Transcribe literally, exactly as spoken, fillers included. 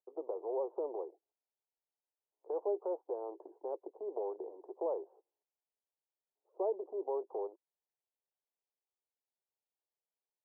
of the bezel assembly. Carefully press down to snap the keyboard into place. Slide the keyboard toward